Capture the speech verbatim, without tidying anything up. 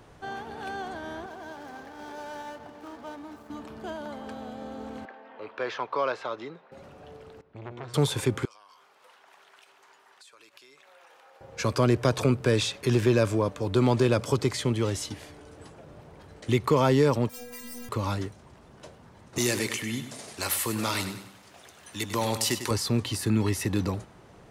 On pêche encore la sardine, mais le poisson se fait plus rare. Sur les quais, j'entends les patrons de pêche élever la voix pour demander la protection du récif. Les corailleurs ont le corail. Et avec lui, la faune marine, les bancs entiers de poissons qui se nourrissaient dedans.